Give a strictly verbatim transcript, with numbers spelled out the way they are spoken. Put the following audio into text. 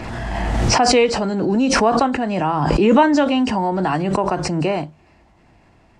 사실 저는 운이 좋았던 편이라 일반적인 경험은 아닐 것 같은 게